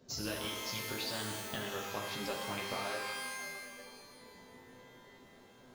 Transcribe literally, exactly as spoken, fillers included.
This is at eighteen percent, and then reflections at twenty-five.